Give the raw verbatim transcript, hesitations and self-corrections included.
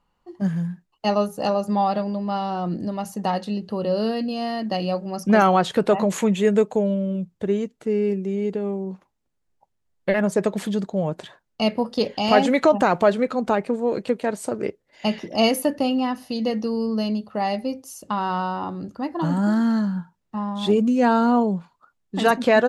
Aham. Elas, elas moram numa, numa cidade litorânea, daí algumas coisas. Não, acho que eu tô confundindo com Pretty Little. É, não sei, tô confundindo com outra. É porque Pode me essa, contar, pode me contar que eu vou, que eu quero saber. é que essa tem a filha do Lenny Kravitz, a, como é que é o nome dela? Ah, A, genial! a Já esqueci. quero